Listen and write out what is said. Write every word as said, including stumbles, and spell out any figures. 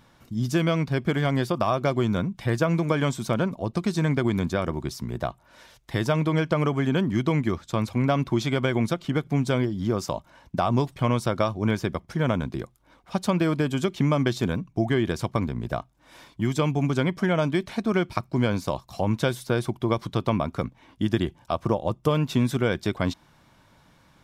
이재명 대표를 향해서 나아가고 있는 대장동 관련 수사는 어떻게 진행되고 있는지 알아보겠습니다. 대장동 일당으로 불리는 유동규 전 성남도시개발공사 기획부장에 이어서 남욱 변호사가 오늘 새벽 풀려났는데요. 화천대유 주주 김만배 씨는 목요일에 석방됩니다. 유 전 본부장이 풀려난 뒤 태도를 바꾸면서 검찰 수사의 속도가 붙었던 만큼 이들이 앞으로 어떤 진술을 할지 관심